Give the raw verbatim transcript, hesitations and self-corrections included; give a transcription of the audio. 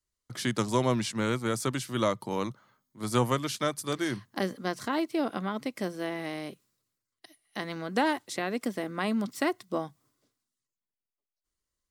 כשהיא תחזור מהמשמרת ויעשה בשבילה הכל, וזה עובד לשני הצדדים. אז בהתחלה הייתי, אמרתי כזה, אני מודה שהיה לי כזה, מה היא מוצאת בו?